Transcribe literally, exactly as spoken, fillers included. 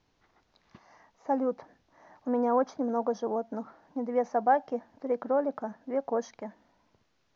салют у меня очень много животных не две собаки три кролика две кошки